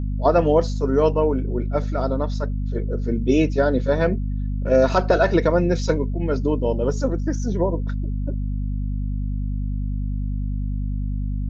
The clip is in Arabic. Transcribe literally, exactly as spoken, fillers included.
وعدم ممارسه الرياضه وال- والقفل على نفسك في, في البيت يعني فاهم. آه، حتى الاكل كمان نفسك بتكون مسدوده والله، بس ما بتحسش برضه.